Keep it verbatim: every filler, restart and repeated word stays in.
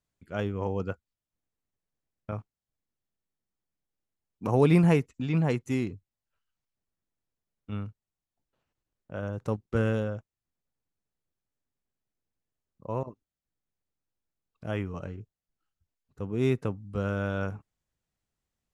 ايوه هو ده. اه. ما هو ليه نهاية، ليه نهايتين. امم. آه طب اه. آه، ايوه ايوه. طب ايه، طب آه